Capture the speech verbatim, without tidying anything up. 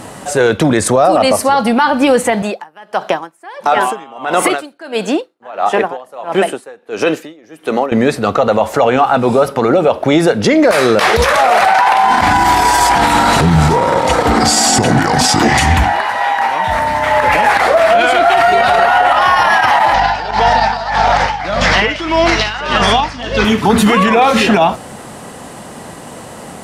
Tous les soirs. Tous les partir... soirs, du mardi au samedi à vingt heures quarante-cinq. Absolument. C'est a... une comédie. Voilà. Je et pour en savoir plus sur cette jeune fille, justement, le mieux, c'est encore d'avoir Florian, un beau gosse, pour le Lover Quiz. Jingle. On va s'ambiancer. Salut tout le monde. Bon, tu veux du love, je suis là.